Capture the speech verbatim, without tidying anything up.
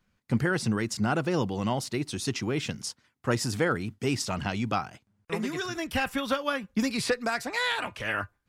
Comparison rates not available in all states or situations. Prices vary based on how you buy. And you really think Cat feels that way? You think he's sitting back saying, ah, I don't care?